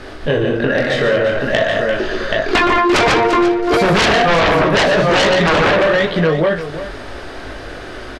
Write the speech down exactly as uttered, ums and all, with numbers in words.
An, an extra, an extra. So that's, uh, that's just like, you know, work, you know, work.